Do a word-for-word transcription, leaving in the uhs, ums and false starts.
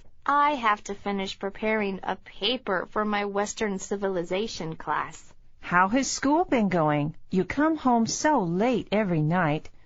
I have to finish preparing a paper for my Western Civilization class. How has school been going? You come home so late every night.